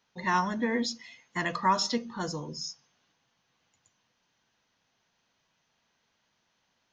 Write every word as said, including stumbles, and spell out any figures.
calendars, and acrostic puzzles.